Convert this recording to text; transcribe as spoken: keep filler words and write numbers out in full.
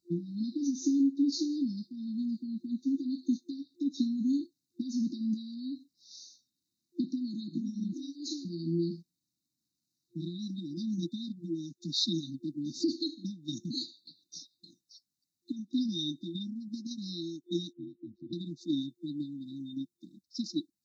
una cosa semplice, ma poi vincono la partita, metti stop, chiudi, lasci cambiare e poi la riprova, fai ci danno. Guarda, avevo una pergola affascinante questa, davvero. Complimenti, vorrei vedere quella fotografia per la lettera. Sì, sì.